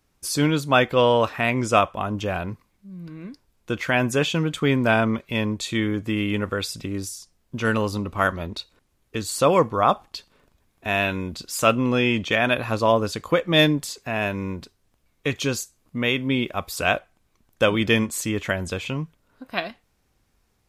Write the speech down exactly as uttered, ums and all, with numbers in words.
As soon as Michael hangs up on Jen, mm-hmm. the transition between them into the university's journalism department is so abrupt, and suddenly Janet has all this equipment, and it just made me upset that we didn't see a transition. Okay.